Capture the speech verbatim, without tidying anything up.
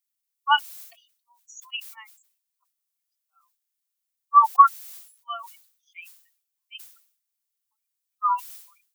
But he told Slate magazine a couple of years ago, "Our work will flow into shape that will make it before you try before you